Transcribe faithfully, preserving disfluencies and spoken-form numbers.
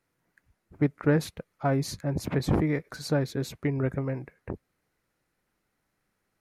With rest, ice and specific exercises been recommended.